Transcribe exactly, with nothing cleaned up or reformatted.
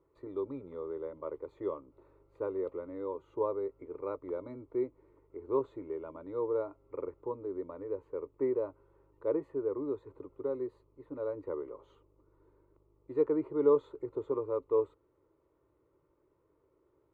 sin dominio de la embarcación. Sale a planeo suave y rápidamente, es dócil en la maniobra, responde de manera certera, carece de ruidos estructurales y es una lancha veloz. Y ya que dije veloz, estos son los datos